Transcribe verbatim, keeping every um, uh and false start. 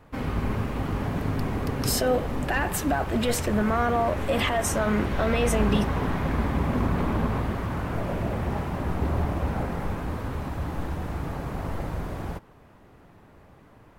So that's about the gist of the model. It has some amazing details.